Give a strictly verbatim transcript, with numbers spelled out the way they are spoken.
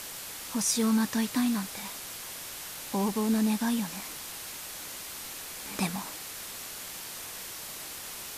星をまといたいなんて横暴な願いよね。でも